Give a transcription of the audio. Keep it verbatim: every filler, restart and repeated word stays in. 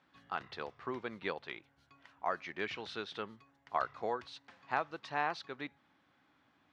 until proven guilty. Our judicial system, our courts, have the task of determining